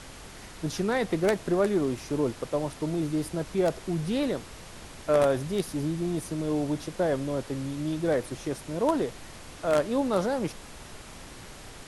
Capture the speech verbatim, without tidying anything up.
начинает играть превалирующую роль, потому что мы здесь на пи от у делим, э, здесь из единицы мы его вычитаем, но это не, не играет существенной роли, э, и умножаем еще